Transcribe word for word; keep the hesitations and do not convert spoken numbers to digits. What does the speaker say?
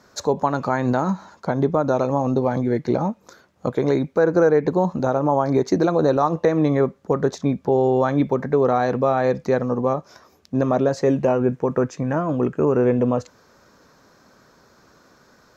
ஸ்கோப்பான coin தான், கண்டிப்பாக தாராளமாக வந்து வாங்கி வைக்கலாம். ஓகேங்களா, இப்போ இருக்கிற ரேட்டுக்கும் தாராளமாக வாங்கி வச்சு இதெல்லாம் கொஞ்சம் லாங் டைம் நீங்கள் போட்டு வச்சுருங்க. இப்போது வாங்கி போட்டுட்டு ஒரு ஆயிரரூபா ஆயிரத்தி இரநூறுபா இந்த மாதிரிலாம் சேல் டார்கெட் போட்டு வச்சிங்கன்னா உங்களுக்கு ஒரு ரெண்டு மாதம்